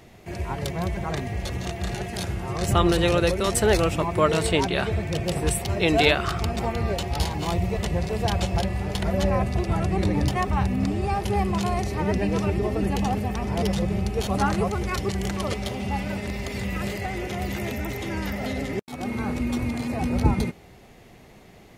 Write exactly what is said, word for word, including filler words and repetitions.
সামনে যেগুলো দেখতে পাচ্ছেন এগুলো সব কটা হচ্ছে ইন্ডিয়া। ইন্ডিয়া